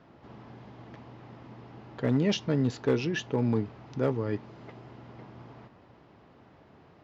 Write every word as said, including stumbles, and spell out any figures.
конечно не скажи что мы давай